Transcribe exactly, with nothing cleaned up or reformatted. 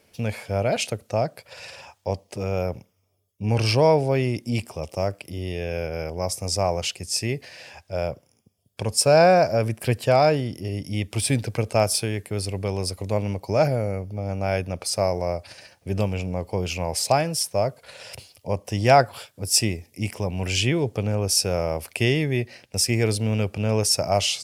решток, так, от е, моржової ікла, так, і, е, власне, залишки ці. Е, про це відкриття і, і про цю інтерпретацію, яку ви зробили з закордонними колегами, навіть написала відомий науковий журнал Science, так. От як оці ікла моржів опинилися в Києві, наскільки я розумію, вони опинилися аж